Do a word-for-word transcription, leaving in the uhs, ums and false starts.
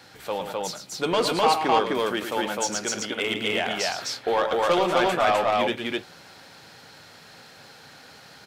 filaments. The most, the most popular, popular of three filaments is going to be A B S, or acrylonitrile butyl